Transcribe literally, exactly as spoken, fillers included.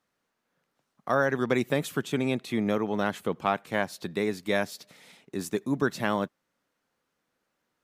All right, everybody. Thanks for tuning in to Notable Nashville Podcast. Today's guest is the uber talent